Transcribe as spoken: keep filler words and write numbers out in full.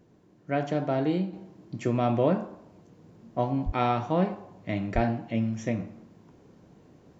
Rajabali Jumabhoy, Ong Ah Hoi and Gan Eng Seng.